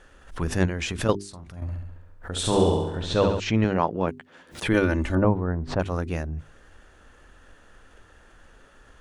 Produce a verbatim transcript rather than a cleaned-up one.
Within her she felt something. Her soul, herself, she knew not what, thrilled and turned over and settled again.